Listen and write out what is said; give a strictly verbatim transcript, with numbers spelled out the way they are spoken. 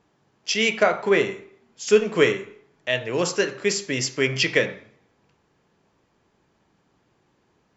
Chi Kak Kuih Soon Kuih and Roasted Crispy Spring Chicken